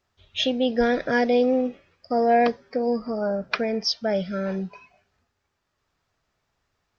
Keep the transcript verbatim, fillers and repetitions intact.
She began adding color to her prints by hand.